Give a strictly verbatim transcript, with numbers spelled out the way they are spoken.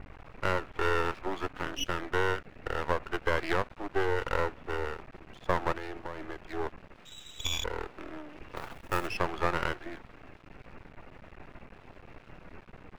از روز پنجشنبه قابل دریافت بوده از سامانه مای مدیو. دانش آموزان عزیز،